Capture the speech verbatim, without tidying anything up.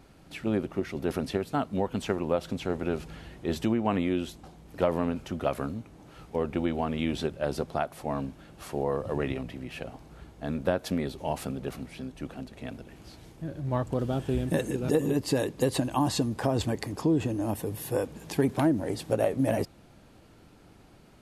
It's really the crucial difference here. It's not more conservative, less conservative. Is do we want to use government to govern, or do we want to use it as a platform for a radio and T V show? And that, to me, is often the difference between the two kinds of candidates. Uh, Mark, what about the impact uh, of that? That's, a, that's an awesome cosmic conclusion off of uh, three primaries, but I mean, I